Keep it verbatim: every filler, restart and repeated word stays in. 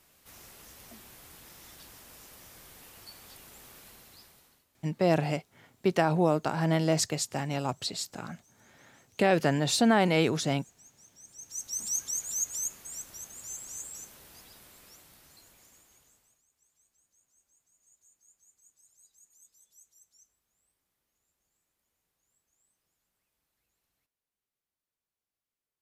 Perhe pitää huolta hänen leskestään ja lapsistaan. Käytännössä näin ei usein.